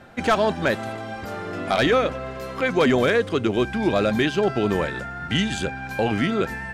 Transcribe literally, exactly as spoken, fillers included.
quarante mètres. Par ailleurs, prévoyons être de retour à la maison pour Noël. Bise, Orville,